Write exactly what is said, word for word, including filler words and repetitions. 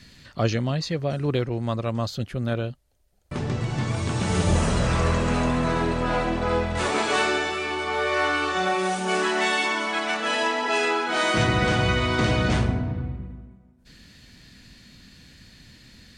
Այժմ այս եւ այլ լուրերով մանրամասնությունները։